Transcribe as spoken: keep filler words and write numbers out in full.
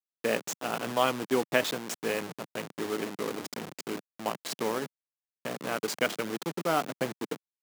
that's uh, in line with your passions, then I think you'll really enjoy listening to Mike's story. And in our discussion, we talk about, I think, the